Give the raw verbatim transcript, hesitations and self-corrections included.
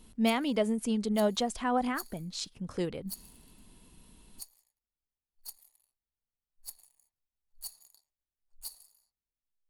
Mammy doesn't seem to know just how it happened, she concluded.